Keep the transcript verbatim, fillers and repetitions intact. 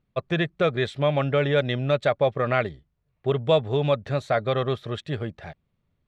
ଅତିରିକ୍ତ ଗ୍ରୀଷ୍ମମଣ୍ଡଳୀୟ ନିମ୍ନଚାପ ପ୍ରଣାଳୀ ପୂର୍ବ ଭୂମଧ୍ୟସାଗରରୁ ସୃଷ୍ଟି ହୋଇଥାଏ ।